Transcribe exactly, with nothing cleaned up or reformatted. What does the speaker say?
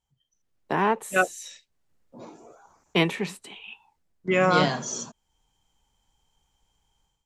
That's yep. interesting. Yeah. Yes.